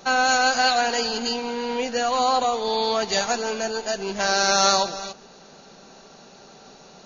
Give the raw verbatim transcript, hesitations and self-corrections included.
عَلَيْهِم مِّدْرَارًا وَجَعَلْنَا الْأَنْهَارَ